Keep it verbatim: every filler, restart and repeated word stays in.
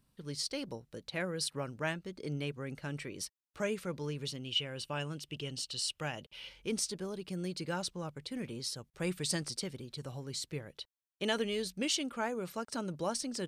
relatively stable, but terrorists run rampant in neighboring countries. Pray for believers in Niger as violence begins to spread. Instability can lead to gospel opportunities, so pray for sensitivity to the Holy Spirit. In other news, Mission Cry reflects on the blessings of